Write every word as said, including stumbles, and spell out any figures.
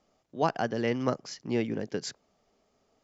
what are the landmarks near United